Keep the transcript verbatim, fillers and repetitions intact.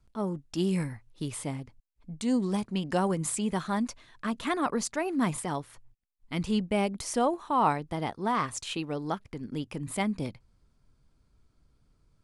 "Oh dear," he said, "do let me go and see the hunt. I cannot restrain myself." And he begged so hard that at last she reluctantly consented.